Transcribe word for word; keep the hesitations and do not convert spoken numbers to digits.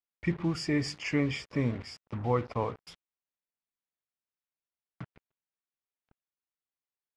People say strange things, the boy thought.